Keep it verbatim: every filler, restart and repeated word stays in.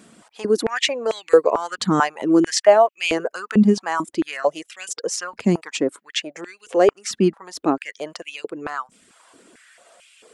He was watching Milburgh all the time, and when the stout man opened his mouth to yell, he thrust a silk handkerchief, which he drew with lightning speed from his pocket, into the open mouth.